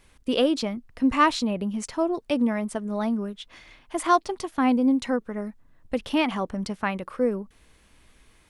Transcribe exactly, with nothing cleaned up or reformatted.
The agent, compassionating his total ignorance of the language, has helped him to find an interpreter, but can't help him to find a crew.